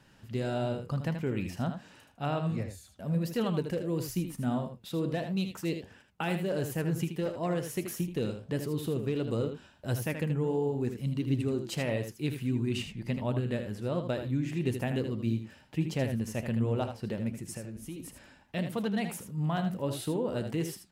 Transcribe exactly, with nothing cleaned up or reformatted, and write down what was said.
their contemporaries, huh? Um, yes. I mean, we're still on the third row seats now, so that makes it either a seven-seater or a six-seater that's also available. A second row with individual chairs, if you wish, you can order that as well. But usually the standard will be three chairs in the second row, lah, so that makes it seven seats. And for the next month or so, uh, this